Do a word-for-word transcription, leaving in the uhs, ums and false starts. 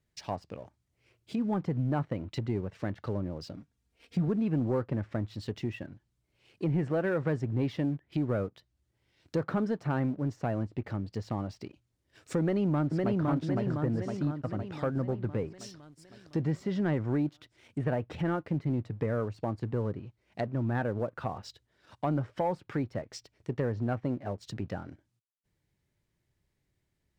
hospital. He wanted nothing to do with French colonialism. He wouldn't even work in a French institution. In his letter of resignation, he wrote, "There comes a time when silence becomes dishonesty. For many months, many my conscience has been the seat of unpardonable debates. The decision I have reached is that I cannot continue to bear a responsibility, at no matter what cost, on the false pretext that there is nothing else to be done."